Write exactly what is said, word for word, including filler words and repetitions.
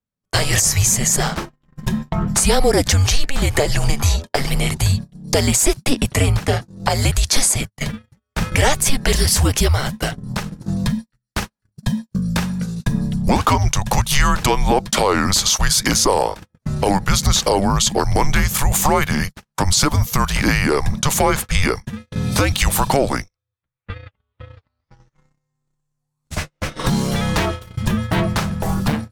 Air Swiss S A. Siamo raggiungibili dal lunedì al venerdì dalle sette e trenta alle diciassette. Grazie per la sua chiamata. Welcome to Goodyear Dunlop Tires Swiss S A. Our business hours are Monday through Friday from seven thirty a.m. to five p.m. Thank you for calling.